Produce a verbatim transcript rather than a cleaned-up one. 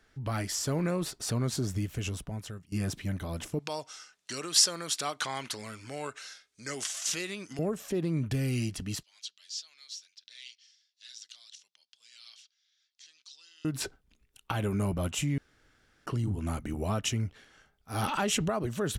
by Sonos. Sonos is the official sponsor of E S P N College Football. Go to Sonos dot com to learn more. No fitting, more fitting day to be sponsored by Sonos than today as the college football playoff concludes. I don't know about you. Clee will not be watching. Uh, I should probably first